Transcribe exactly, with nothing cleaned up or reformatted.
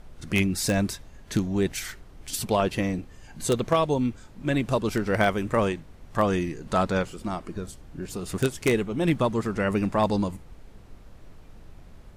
being sent to which supply chain. So the problem many publishers are having, probably probably Dotdash is not because you're so sophisticated, but many publishers are having a problem of